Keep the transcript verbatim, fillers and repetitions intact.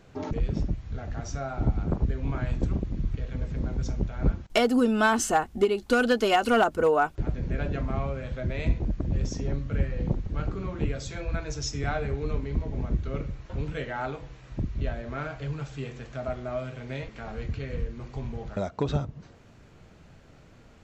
Es la casa de un maestro, que es René Fernández Santana. Edwin Maza, director de Teatro La Proa. Atender al llamado de René es siempre, más que una obligación, una necesidad de uno mismo como actor, un regalo. Y además es una fiesta estar al lado de René cada vez que nos convoca. Las cosas